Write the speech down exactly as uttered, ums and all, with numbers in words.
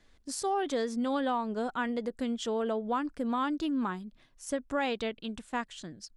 The soldiers, no longer under the control of one commanding mind, separated into factions.